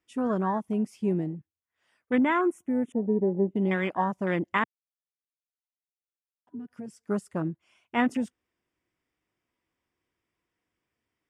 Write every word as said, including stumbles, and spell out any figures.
spiritual and all things human. Renowned spiritual leader, visionary, author, and activist Chris Griscom answers